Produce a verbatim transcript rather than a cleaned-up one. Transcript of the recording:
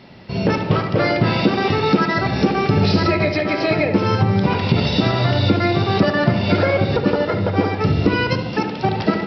Shake it, shake it, shake it.